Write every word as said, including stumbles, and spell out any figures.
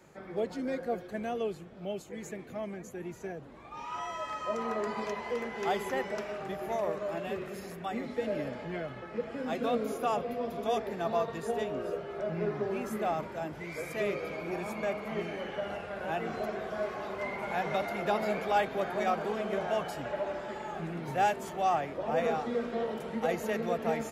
What'd you make of Canelo's most recent comments that he said? I said before, and this is my opinion, yeah. I don't start talking about these things. Mm. He started and he said he respects me, and, and but he doesn't like what we are doing in boxing. Mm. That's why I, uh, I said what I said.